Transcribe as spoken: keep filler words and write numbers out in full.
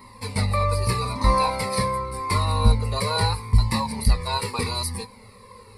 segala macam uh, kendala atau kerusakan pada speed